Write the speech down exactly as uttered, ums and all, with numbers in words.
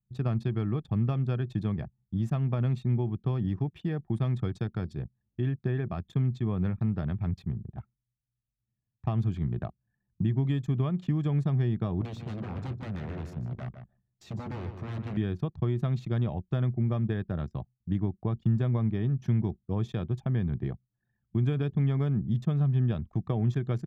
단체별로 전담자를 지정해 이상반응 신고부터 이후 피해 보상 절차까지 일 대일 맞춤 지원을 한다는 방침입니다. 다음 소식입니다. 미국이 주도한 기후정상회의가 우리 시간 어젯밤에 열렸습니다. 지구를 구하기 위해서 더 이상 시간이 없다는 공감대에 따라서 미국과 긴장관계인 중국, 러시아도 참여했는데요. 문 전 대통령은 이천삼십 년 국가 온실가스